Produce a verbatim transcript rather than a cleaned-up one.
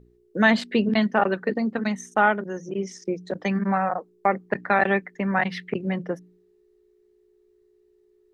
mais pigmentada, porque eu tenho também sardas e isso, e já tenho uma parte da cara que tem mais pigmentação.